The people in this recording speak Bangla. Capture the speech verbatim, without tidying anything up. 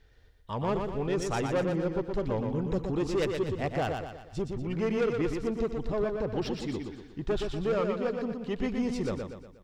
আমার ফোনে সাইবার নিরাপত্তা লঙ্ঘনটা করেছে একজন হ্যাকার, যে বুলগেরিয়ার বেসমেন্টে কোথাও একটা বসেছিল। এটা শুনে আমি তো একদম কেঁপে গিয়েছিলাম।